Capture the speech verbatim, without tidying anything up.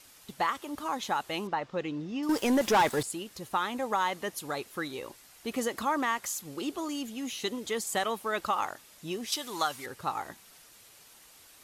back in car shopping by putting you in the driver's seat to find a ride that's right for you. Because at CarMax, we believe you shouldn't just settle for a car. You should love your car.